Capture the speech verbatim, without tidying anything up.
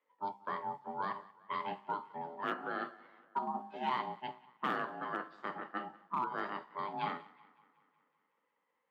Opal kelas dari profil lama, kemudian kita melaksanakan olahraganya.